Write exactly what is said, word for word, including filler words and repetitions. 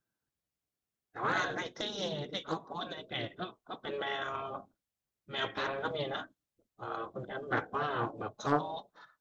แต่ว่าในที่ที่เขาโพสในเพจก็ก็เป็นแมวแมวพันธุ์ก็มีนะเอ่อคุณแอมแบบว่าแบบเขา